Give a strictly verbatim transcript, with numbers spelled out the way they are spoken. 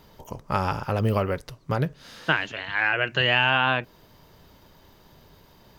a, al amigo Alberto, ¿vale? No, eso, Alberto ya...